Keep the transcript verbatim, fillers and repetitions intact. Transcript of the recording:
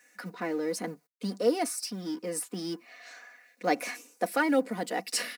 compilers, and the A S T is the, like, the final project